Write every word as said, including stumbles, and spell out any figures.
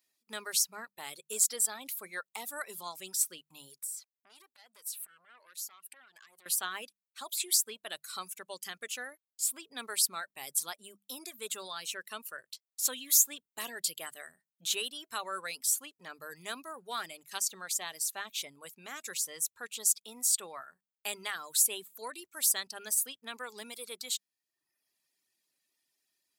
Number Smart Bed is designed for your ever-evolving sleep needs. Need a bed that's firmer or softer on either side? Helps you sleep at a comfortable temperature? Sleep Number Smart Beds let you individualize your comfort, so you sleep better together. J D Power ranks Sleep Number number one in customer satisfaction with mattresses purchased in-store. And now, save forty percent on the Sleep Number limited edition.